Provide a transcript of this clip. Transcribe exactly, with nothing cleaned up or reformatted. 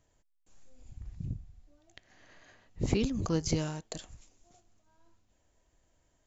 фильм гладиатор